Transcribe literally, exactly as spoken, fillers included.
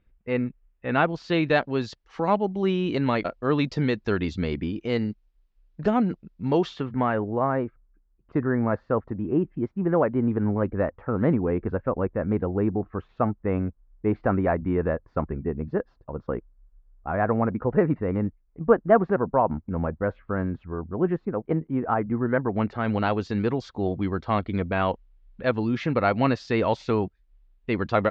And and I will say that was probably in my early to mid thirties, maybe. And gone most of my life considering myself to be atheist, even though I didn't even like that term anyway, because I felt like that made a label for something based on the idea that something didn't exist. I was like, I, I don't want to be called anything. And but that was never a problem. You know, my best friends were religious, you know, and I do remember one time when I was in middle school, we were talking about evolution, but I want to say also they were talking